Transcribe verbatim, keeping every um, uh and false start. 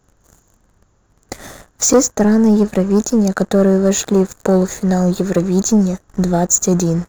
все страны евровидения которые вошли в полуфинал евровидения двадцать один